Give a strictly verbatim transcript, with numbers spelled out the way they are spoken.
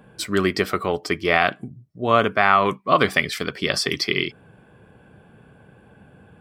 It's really difficult to get. What about other things for the P S A T?